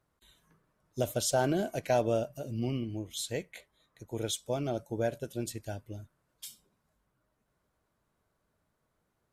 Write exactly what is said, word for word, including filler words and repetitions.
La façana acaba amb un mur cec que correspon a la coberta transitable.